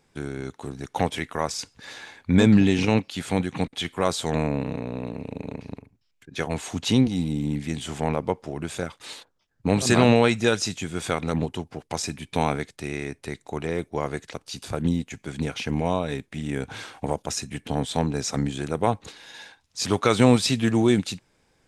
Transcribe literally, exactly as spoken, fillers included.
de, de country cross. Même Ok. les gens qui font du country cross en, je veux dire en footing, ils viennent souvent là-bas pour le faire. Bon, Pas c'est mal. l'endroit idéal si tu veux faire de la moto pour passer du temps avec tes, tes collègues ou avec la petite famille. Tu peux venir chez moi et puis euh, on va passer du temps ensemble et s'amuser là-bas. C'est l'occasion aussi de louer une petite